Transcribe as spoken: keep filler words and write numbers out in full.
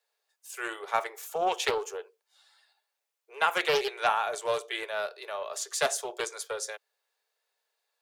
through having four children, navigating that as well as being a, you know, a successful business person.